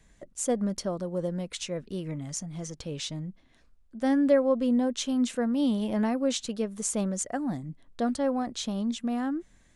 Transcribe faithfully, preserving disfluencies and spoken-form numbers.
said Matilda with a mixture of eagerness and hesitation. "Then there will be no change for me, and I wish to give the same as Ellen. Don't I want change, ma'am?"